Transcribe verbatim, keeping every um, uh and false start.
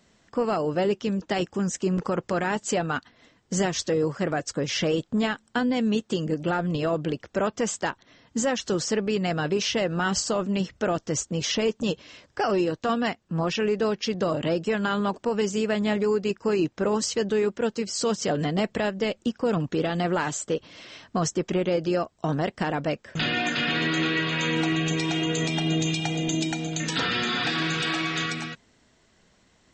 u velikim tajkunskim korporacijama, zašto je u Hrvatskoj šetnja, a ne miting glavni oblik protesta, zašto u Srbiji nema više masovnih protestnih šetnji, kao i o tome može li doći do regionalnog povezivanja ljudi koji prosvjeduju protiv socijalne nepravde i korumpirane vlasti. Most je priredio Omer Karabek.